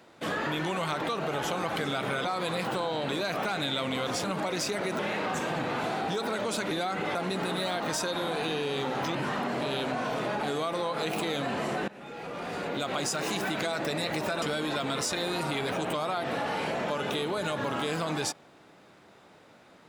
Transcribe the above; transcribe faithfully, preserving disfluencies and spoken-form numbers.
Ninguno es actor, pero son los que en la realidad ven esto, en realidad están en la universidad. Nos parecía que... Y otra cosa que ya también tenía que ser, eh, eh, Eduardo, es que la paisajística tenía que estar en la ciudad de Villa Mercedes y de Justo Arac, porque, bueno, porque es donde...